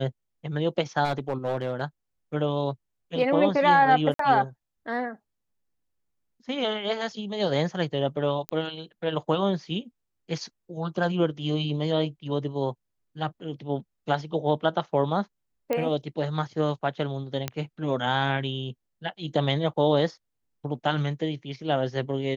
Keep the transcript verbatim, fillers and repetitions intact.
eh, es medio pesada, tipo lore, ¿verdad? Pero el Tiene una juego sí es re historia pesada. divertido. Ah, Sí, e- es así medio densa la historia, pero, pero, el, pero el juego en sí es ultra divertido y medio adictivo, tipo, la, el tipo clásico juego de plataformas, sí. pero tipo es demasiado facha el mundo, tenés que explorar y, la- y también el juego es brutalmente difícil a veces porque